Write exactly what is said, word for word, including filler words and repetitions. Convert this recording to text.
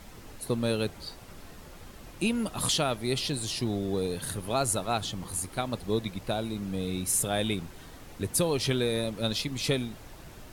זאת אומרת, אם עכשיו יש איזושהי חברה זרה שמחזיקה מטבעות דיגיטליים ישראלים, לצורך של אנשים של